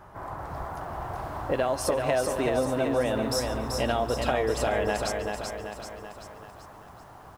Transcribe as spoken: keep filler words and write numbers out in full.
It also it has also the has aluminum, the aluminum rims, rims, and all the tires, and all the tires are in X.